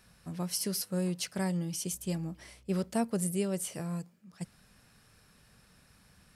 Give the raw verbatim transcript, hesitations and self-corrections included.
во всю свою чакральную систему. И вот так вот сделать